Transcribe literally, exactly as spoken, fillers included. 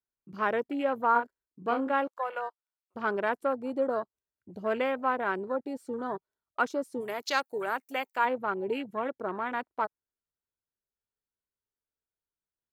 भारतीय वाग, बंगाल कोलो, भांगराचो गीदडो, धोले वा रानवटी सुणो अशे सुण्याच्या कुळांतले कांय वांगडीय व्हड प्रमाणांत पाक